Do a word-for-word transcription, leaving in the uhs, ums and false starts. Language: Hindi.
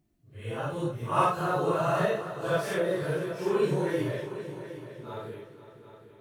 मेरा तो दिमाग खराब हो रहा है जब से मेरे घर में चोरी हो गई है। नागरिक